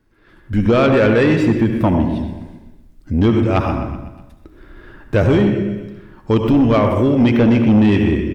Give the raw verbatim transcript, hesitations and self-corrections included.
Bugal allait, c'est une famille. Neuf d'Ahan. D'ailleurs, autour de la mécanique ou neve.